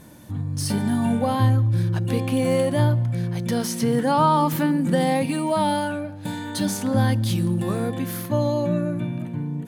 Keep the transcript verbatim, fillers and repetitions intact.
Once in a while I pick it up, I dust it off, and there you are, just like you were before.